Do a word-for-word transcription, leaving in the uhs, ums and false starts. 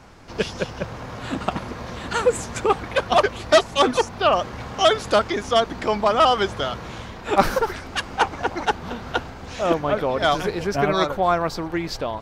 I'm stuck. I'm, I'm stuck. I'm stuck inside the combine harvester. Oh my god, is, is this going to require us a restart?